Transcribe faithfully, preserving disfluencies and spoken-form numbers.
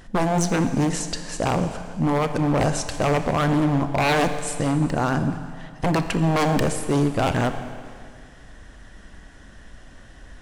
Winds from east, south, north, and west fell upon him all at the same time, and a tremendous sea got up.